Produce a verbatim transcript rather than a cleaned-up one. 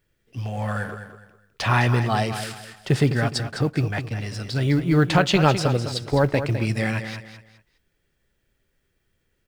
more time in life to figure out some coping mechanisms. Now, you, you were touching on some of the support that can be there, and I,